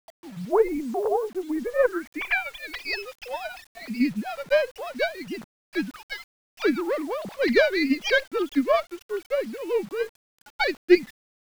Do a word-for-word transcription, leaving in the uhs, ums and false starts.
way more than we've ever seen in the forest. He's not a bad one guy. He gets he's a red wolf. I got it. He checks those two boxes for a second a little bit. I think